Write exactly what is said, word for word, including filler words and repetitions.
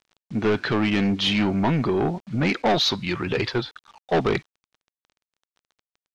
The Korean geomungo may also be related, albeit